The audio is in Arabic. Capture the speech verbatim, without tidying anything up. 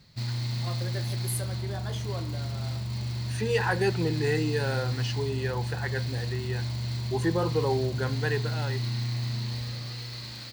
اه طب انت بتحب السمك يبقى مشوي ولا؟ في حاجات من اللي هي مشوية، وفي حاجات مقلية، وفي برضه لو جمبري بقى